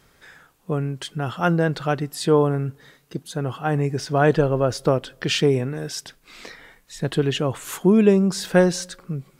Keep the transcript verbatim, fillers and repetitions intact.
Und nach anderen Traditionen gibt es ja noch einiges weitere, was dort geschehen ist. Es ist natürlich auch Frühlingsfest.